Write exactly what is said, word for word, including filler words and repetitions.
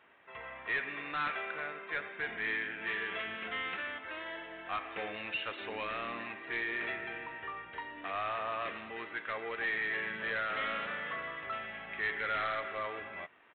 e na carta assemelhe a concha soante, a música a orelha que grava o mar.